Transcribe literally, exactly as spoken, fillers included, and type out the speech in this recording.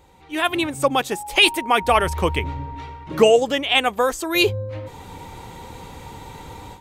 You haven't even so much as tasted my daughter's cooking. Golden anniversary?